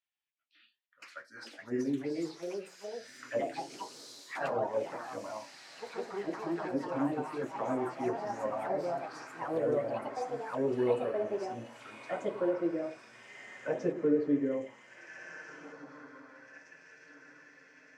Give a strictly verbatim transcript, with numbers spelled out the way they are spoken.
Goes like this. Release, release, release, release. How do I let that come out? This privacy or privacy of your eyes. Our world are missing. That's it for this video. That's it for this video.